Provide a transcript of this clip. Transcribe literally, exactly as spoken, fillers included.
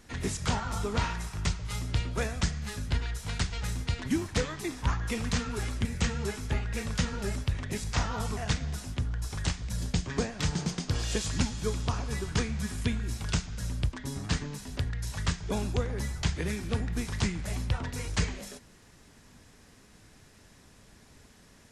It's called the rock. Well, you heard me. I can do it. You do it. They can do it. It's called the rock. Well, just move your body the way you feel. Don't worry, it ain't no big deal.